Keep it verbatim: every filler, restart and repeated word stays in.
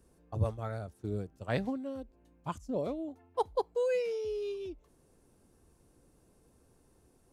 Aber mal für dreihundertachtzehn Euro? Hui.